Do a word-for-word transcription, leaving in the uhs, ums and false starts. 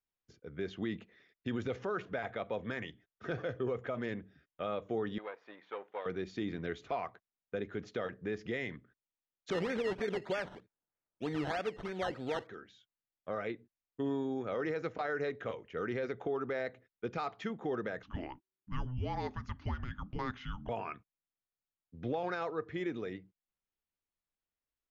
this week. He was the first backup of many who have come in uh, for U S C so far this season. There's talk that he could start this game. So here's a legitimate question. When you have a team like Rutgers, all right, who already has a fired head coach, already has a quarterback, the top two quarterbacks gone, their one offensive playmaker, Blackshear, gone, blown out repeatedly,